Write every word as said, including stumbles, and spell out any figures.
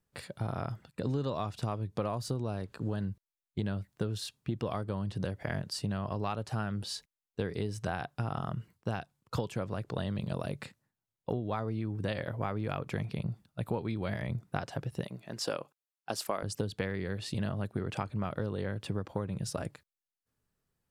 uh, a little off topic, but also like when, you know, those people are going to their parents, you know, a lot of times there is that, um, that culture of like blaming or like, oh, why were you there? Why were you out drinking? Like, what were you wearing? That type of thing. And so as far as those barriers, you know, like we were talking about earlier to reporting is like,